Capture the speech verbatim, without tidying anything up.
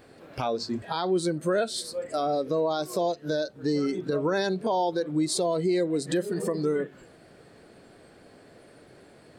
policy? I was impressed, uh, though I thought that the, the Rand Paul that we saw here was different from the